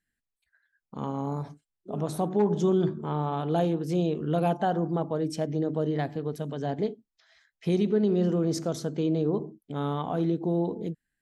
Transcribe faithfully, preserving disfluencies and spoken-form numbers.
अब support zone लाई चाहिँ लगातार रूपमा परीक्षा दिन परिराखेको छ बजारले। फेरि पनि मेरो निष्कर्ष त्यही नै हो, अहिलेको